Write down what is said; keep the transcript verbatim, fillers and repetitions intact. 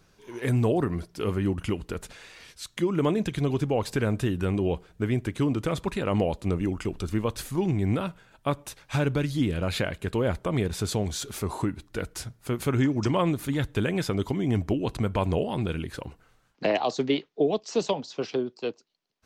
enormt över jordklotet. Skulle man inte kunna gå tillbaka till den tiden då när vi inte kunde transportera maten över jordklotet? Vi var tvungna att härbärgera käket och äta mer säsongsförskjutet. För, för hur gjorde man för jättelänge sedan? Det kom ju ingen båt med bananer liksom. Nej, alltså vi åt säsongsförskjutet